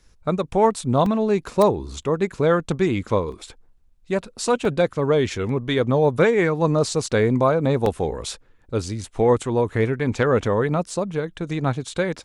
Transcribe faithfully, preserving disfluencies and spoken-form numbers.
and the ports nominally closed or declared to be closed. Yet such a declaration would be of no avail unless sustained by a naval force, as these ports were located in territory not subject to the United States.